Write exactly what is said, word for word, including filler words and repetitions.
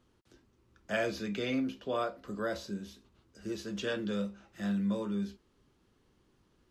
As the game's plot progresses, his agenda and motives